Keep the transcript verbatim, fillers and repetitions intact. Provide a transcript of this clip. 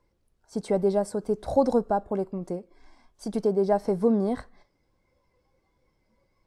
si tu as déjà sauté trop de repas pour les compter, si tu t'es déjà fait vomir,